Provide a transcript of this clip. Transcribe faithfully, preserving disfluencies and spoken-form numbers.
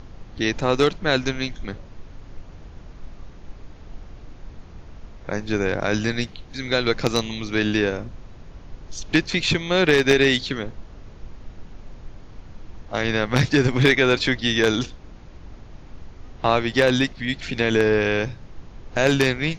G T A dört mü Elden Ring mi? Bence de ya. Elden Ring bizim galiba kazandığımız belli ya. Split Fiction mı R D R iki mi? Aynen, bence de buraya kadar çok iyi geldi. Abi geldik büyük finale. Elden Ring